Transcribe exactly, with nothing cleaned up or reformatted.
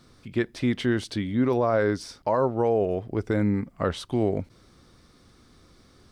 get teachers to utilize our role within our school